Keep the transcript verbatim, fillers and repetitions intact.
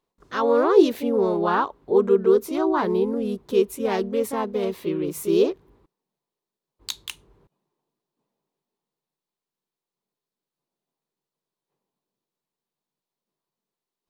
Àwòrán yìí fi hàn wá òdòdó tí ó wà nínú ike tí a gbé sábẹ́ fèrèsé.